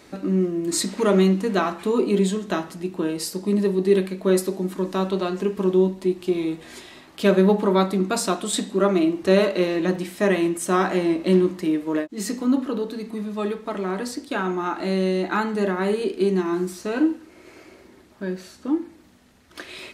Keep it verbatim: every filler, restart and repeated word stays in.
mh, sicuramente dato i risultati di questo, quindi devo dire che questo, confrontato ad altri prodotti che, che avevo provato in passato, sicuramente eh, la differenza è, è notevole. Il secondo prodotto di cui vi voglio parlare si chiama eh, Under Eye Enhancer, questo.